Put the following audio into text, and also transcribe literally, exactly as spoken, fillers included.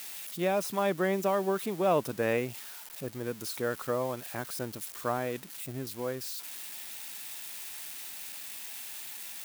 Yes, my brains are working well today, admitted the Scarecrow, an accent of pride in his voice.